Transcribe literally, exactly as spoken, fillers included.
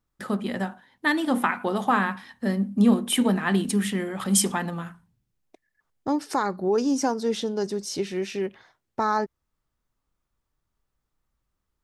特别的。那那个法国的话，嗯、你有去过哪里就是很喜欢的吗？嗯，法国印象最深的就其实是巴